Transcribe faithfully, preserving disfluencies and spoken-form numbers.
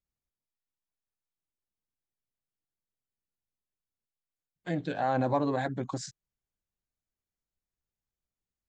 انت انا برضو بحب القصص.